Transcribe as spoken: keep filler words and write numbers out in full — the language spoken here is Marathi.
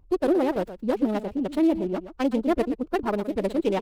तू तरुण वयातच यश मिळवण्यासाठी लक्षणीय धैर्य आणि जिंकण्याप्रती उत्कट भावनेचे प्रदर्शन केले.